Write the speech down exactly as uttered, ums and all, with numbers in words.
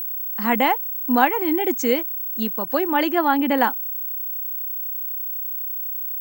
அட, மழை நின்னுடுச்சு. இப்ப போய் மளிகை வாங்கிடலாம்.